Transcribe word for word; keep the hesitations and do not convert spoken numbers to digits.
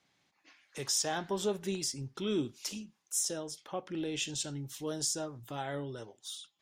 Examples of these include T cell populations and influenza viral levels.